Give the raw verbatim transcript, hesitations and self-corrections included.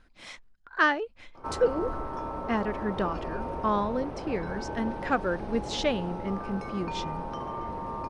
I, too, added her daughter, all in tears and covered with shame and confusion.